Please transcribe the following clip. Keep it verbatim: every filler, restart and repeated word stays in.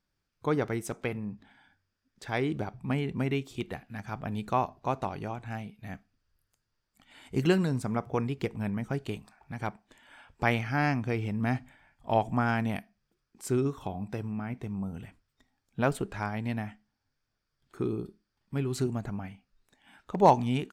ก็อย่าไปสเปนใช้แบบไม่ไม่ได้คิดอ่ะนะครับอันนี้ก็ก็ต่อยอดให้นะอีกเรื่องนึงสำหรับคนที่เก็บเงินไม่ค่อยเก่งนะครับไปห้างเคยเห็นไหมออกมาเนี่ยซื้อของเต็มไม้เต็มมือเลยแล้วสุดท้ายเนี่ยนะคือไม่รู้ซื้อมาทำไมเขาบอกงี้